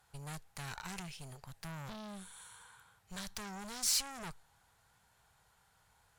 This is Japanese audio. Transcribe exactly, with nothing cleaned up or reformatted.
になったある日のことを、うん、また同じような